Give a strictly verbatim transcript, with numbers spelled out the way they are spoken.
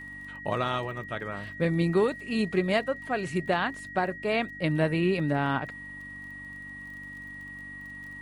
Hola, bona tarda. Benvingut i primer de tot felicitats perquè hem de dir, hem de